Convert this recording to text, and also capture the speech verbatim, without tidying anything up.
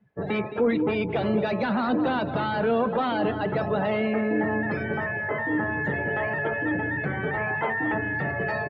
उल्टी गंगा यहाँ का कारोबार अजब है।